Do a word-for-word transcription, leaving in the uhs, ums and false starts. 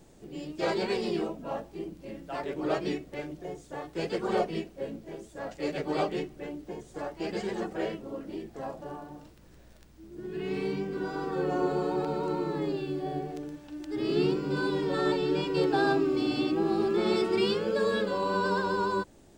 Picchiali vegli io battintetta, che culo pippentessa, che te culo pippentessa, che te culo pippentessa, che te se lo frego di tata. Stringoloide, stringolaide che bambino ne stringolo.